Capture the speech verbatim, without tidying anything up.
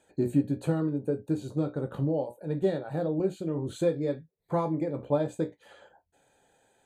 if you determine that this is not going to come off. And again, I had a listener who said he had a problem getting a plastic